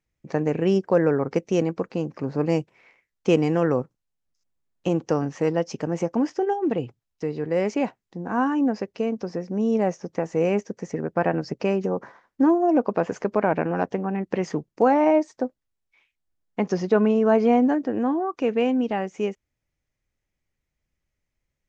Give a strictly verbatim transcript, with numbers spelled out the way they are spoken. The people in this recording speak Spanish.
tan de rico el olor que tiene, porque incluso le tienen olor. Entonces la chica me decía, ¿cómo es tu nombre? Entonces yo le decía, ay, no sé qué, entonces mira, esto te hace esto, te sirve para no sé qué. Y yo, no, lo que pasa es que por ahora no la tengo en el presupuesto. Entonces yo me iba yendo, entonces, no, que ven, mira, si es